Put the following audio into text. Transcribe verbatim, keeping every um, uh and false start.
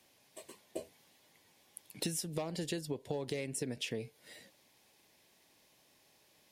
Disadvantages were poor gain symmetry.